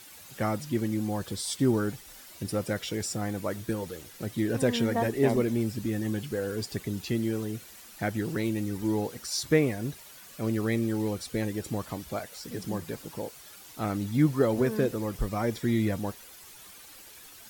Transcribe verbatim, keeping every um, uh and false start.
God's given you more to steward. And so that's actually a sign of like building. Like you, that's actually mm, like, that's that good. Is what it means to be an image bearer, is to continually have your reign and your rule expand. And when your reign and your rule expand, it gets more complex. It gets more difficult. Um, you grow with mm. it. The Lord provides for you. You have more